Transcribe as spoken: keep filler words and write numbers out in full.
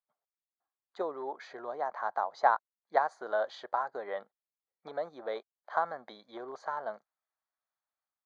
就如史罗亚塔倒下，压死了十八个人，你们以为他们比耶路撒冷